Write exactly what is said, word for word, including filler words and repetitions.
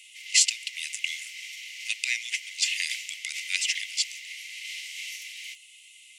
He stopped me at the door, not by emotion of his hand, but by the mastery of his money.